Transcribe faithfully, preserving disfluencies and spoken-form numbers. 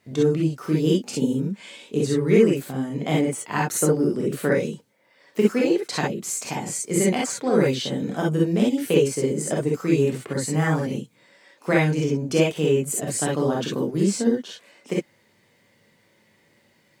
Adobe Create Team is really fun, and it's absolutely free. The Creative Types test is an exploration of the many faces of the creative personality, grounded in decades of psychological research